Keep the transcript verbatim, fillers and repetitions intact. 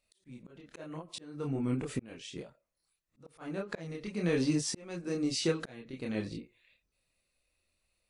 speed, but it cannot change the moment of inertia. The final kinetic energy is same as the initial kinetic energy.